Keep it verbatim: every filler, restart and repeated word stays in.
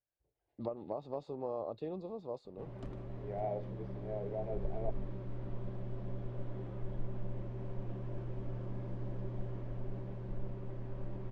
Wann warst, warst du mal Athen und sowas? Warst du, ne? Ja, ist schon ein bisschen her. Wir waren halt einmal.